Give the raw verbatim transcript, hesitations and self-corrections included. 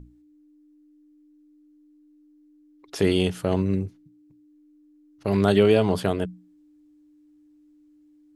Sí, fue un, fue una lluvia de emociones.